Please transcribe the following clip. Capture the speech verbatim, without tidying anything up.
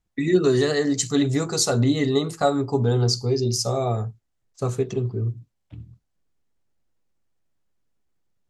Tranquilo, já, ele, tipo, ele viu que eu sabia, ele nem ficava me cobrando as coisas, ele só, só foi tranquilo.